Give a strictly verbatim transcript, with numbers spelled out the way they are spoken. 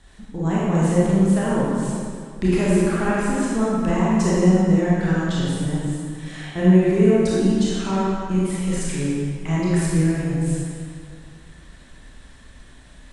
likewise of themselves, because Christ has flung back to them their consciousness and revealed to each heart its history and experience.